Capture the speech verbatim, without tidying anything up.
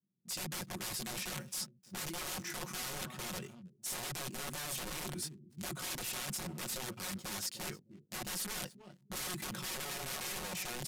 T-Back Progressive Insurance. Whether you love true crime or comedy, celebrity interviews or news, you call the shots and listen to Podcast Q. And guess what? Now you can call around auto insurance